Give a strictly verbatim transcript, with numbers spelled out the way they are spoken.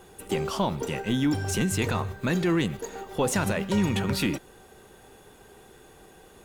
点 com 点 a u 闲斜杠 Mandarin 或下载应用程序